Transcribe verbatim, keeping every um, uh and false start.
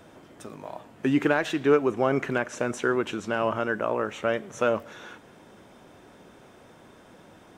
to them all. You can actually do it with one Kinect sensor, which is now one hundred dollars, right? So